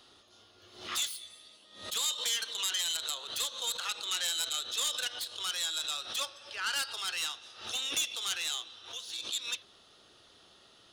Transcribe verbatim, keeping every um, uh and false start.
जिस जो पेड़ तुम्हारे यहाँ लगाओ, जो पौधा तुम्हारे यहाँ लगाओ, जो वृक्ष तुम्हारे यहाँ लगाओ, जो क्यारा तुम्हारे यहाँ, कुंडी तुम्हारे यहाँ, उसी की